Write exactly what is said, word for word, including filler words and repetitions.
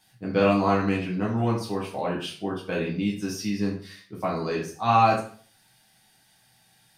And BetOnline remains your number one source for all your sports betting needs this season. You'll find the latest odds,